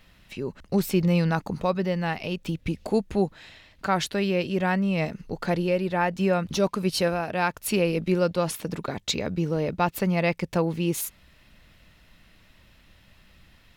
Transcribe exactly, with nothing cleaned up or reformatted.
U Sidneju nakon pobjede na A T P kupu, kao što je i ranije u karijeri radio, Đokovićeva reakcija je bila dosta drugačija. Bilo je bacanje reketa u vis,